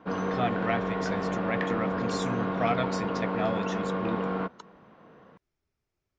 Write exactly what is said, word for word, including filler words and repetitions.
Con Graphics as Director of Consumer Products and Technologies Group.